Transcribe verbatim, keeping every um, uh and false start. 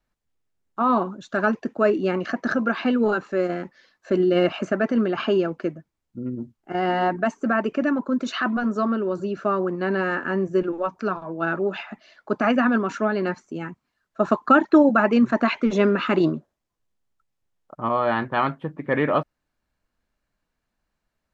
اه اشتغلت كويس، يعني خدت خبرة حلوة في في الحسابات الملاحية وكده. مم. آه بس بعد كده ما كنتش حابة نظام الوظيفة، وان انا انزل واطلع واروح. كنت عايزة اعمل مشروع لنفسي يعني. ففكرت وبعدين فتحت جيم حريمي. اه يعني انت عملت شفت كارير اصلا.